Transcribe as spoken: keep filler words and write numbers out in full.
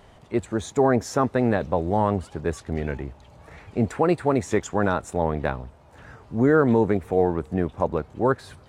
It's restoring something that belongs to this community. In twenty twenty-six, we're not slowing down. We're moving forward with new public works